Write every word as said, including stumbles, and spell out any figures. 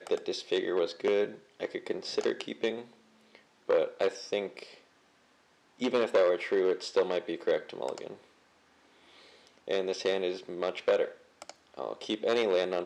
that this figure was good, I could consider keeping, but I think even if that were true, it still might be correct to mulligan. And this hand is much better. I'll keep any land on